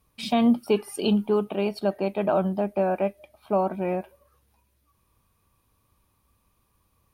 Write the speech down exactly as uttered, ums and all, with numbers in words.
The patient sits in two trays located on the turret floor rear.